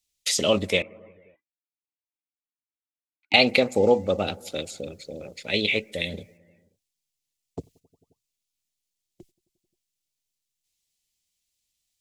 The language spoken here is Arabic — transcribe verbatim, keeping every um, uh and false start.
الأول بتاعي. أيًا كان في أوروبا بقى في في في في أي حتة يعني.